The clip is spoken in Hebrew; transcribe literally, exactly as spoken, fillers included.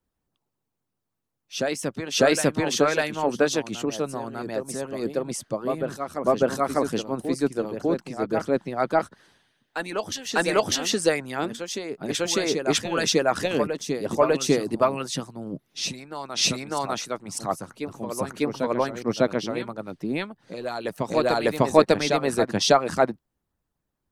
שי ספיר שואל האם העובדה שהקישור שלנו העונה מייצר יותר מספרים, בא בהכרח על חשבון פיזיות ורקות, כי זה בהחלט נראה כך. אני לא חושב שזה העניין, אני חושב שיש פה אולי שאלה אחרת, יכול להיות שדיברנו על זה שאנחנו שינינו עונה שיטת משחק, אנחנו משחקים כבר לא עם שלושה קשרים הגנתיים, אלא לפחות תמיד עם איזה קשר אחד